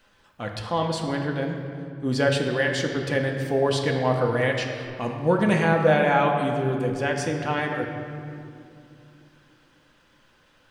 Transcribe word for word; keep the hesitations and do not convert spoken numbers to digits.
Uh, Thomas Winterton, who's actually the ranch superintendent for Skinwalker Ranch. Um, we're going to have that out either the exact same time or